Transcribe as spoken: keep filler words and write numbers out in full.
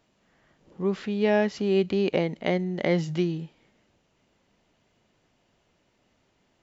Rufiyaa C A D and N S D